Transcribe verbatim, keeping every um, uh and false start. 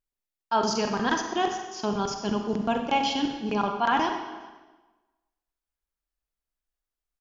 Els germanastres són els que no comparteixen ni el pare